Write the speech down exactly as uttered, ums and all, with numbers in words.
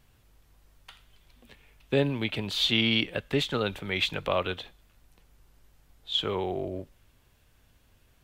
Then we can see additional information about it. So